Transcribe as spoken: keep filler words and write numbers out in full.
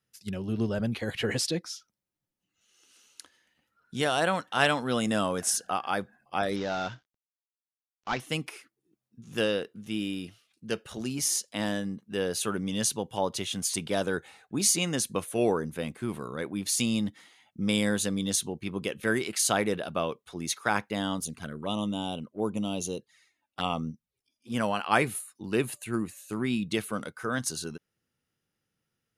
you know, Lululemon characteristics? Yeah, I don't, I don't really know. It's, uh, I, I, uh, I think the, the, the police and the sort of municipal politicians together, we've seen this before in Vancouver, right? We've seen mayors and municipal people get very excited about police crackdowns and kind of run on that and organize it. Um, you know, I've lived through three different occurrences of this.